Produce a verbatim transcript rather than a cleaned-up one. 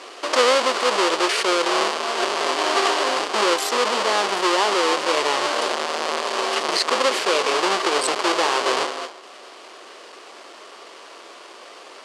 Todo poder do forno e a suavidade de aloe vera. Descubra Fera limpeza cuidada.